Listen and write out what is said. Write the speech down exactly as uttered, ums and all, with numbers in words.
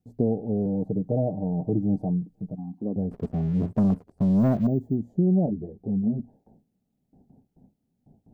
と、それから堀潤さん、それから津田大介さん、安田夏樹さんが毎週週替わりで当面